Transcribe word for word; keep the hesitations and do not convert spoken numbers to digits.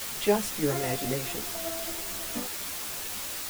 just your imagination.